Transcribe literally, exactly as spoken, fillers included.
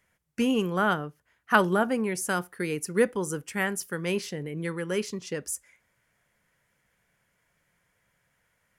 Being love, how loving yourself creates ripples of transformation in your relationships